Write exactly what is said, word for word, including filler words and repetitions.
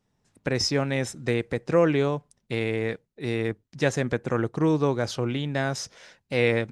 presiones de petróleo, eh, eh, ya sea en petróleo crudo, gasolinas, eh,